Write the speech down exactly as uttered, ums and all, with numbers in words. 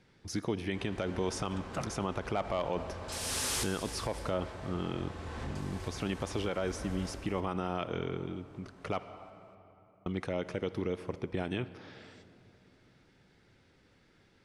Zwykłym dźwiękiem, tak, bo sam, tak. sama ta klapa od, od schowka po stronie pasażera jest nim inspirowana. Klap zamyka klawiaturę w fortepianie.